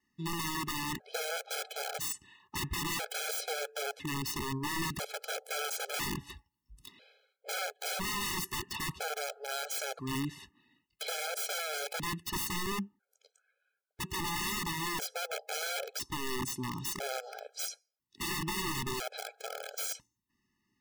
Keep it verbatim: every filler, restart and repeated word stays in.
I through some really difficult days in life. I realized that talking about loss and grief can also lead to some, but the reality is that we all experience loss in our lives, and it really has an impact on us.